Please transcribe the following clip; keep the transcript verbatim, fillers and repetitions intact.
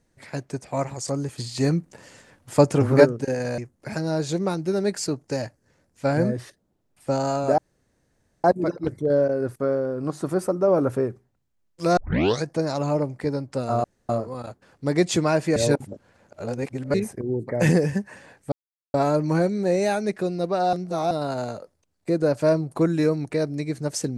حتة حوار حصل لي في الجيم فترة بجد. آه، احنا الجيم عندنا ميكس وبتاع، فاهم؟ ماشي. ف ده عادي، ده اللي في في نص فيصل ده ولا فين؟ لا، واحد تاني على الهرم كده انت. اه اه. ما ما جيتش معايا فيها يا شاف. انا داخل الباقي. بس قول كام. فالمهم ايه، يعني كنا بقى عندنا كده، فاهم؟ كل يوم كده بنيجي في نفس